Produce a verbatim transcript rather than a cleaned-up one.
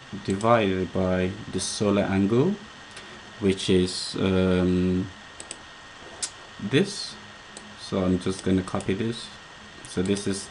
divided by the solar angle, which is um, this. So I'm just going to copy this. So this is